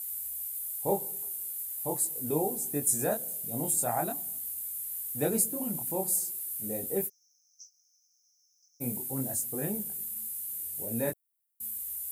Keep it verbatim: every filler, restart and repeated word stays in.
هوك هوكس لو ستيتس ذات ينص على the restoring force اللي هي ال F on a spring والتي